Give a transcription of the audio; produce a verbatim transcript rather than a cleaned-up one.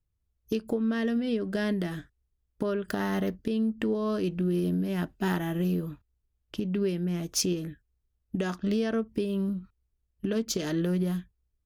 I kumalo me Uganda pol kare piny two i dwe me apararyo ki dwe me acel dok lyero piny loce aloca.